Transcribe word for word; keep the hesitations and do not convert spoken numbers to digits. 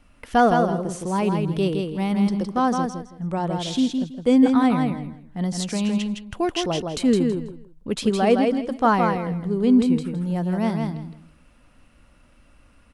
fellow with the sliding gait ran into the closet and brought a sheet of thin iron and a strange torch-like tube, which he lighted at the fire and blew into from the other end.